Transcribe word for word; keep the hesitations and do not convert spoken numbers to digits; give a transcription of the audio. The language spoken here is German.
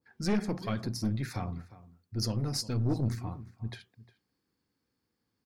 Sehr verbreitet sind die Farne, besonders der Wurmfarn mit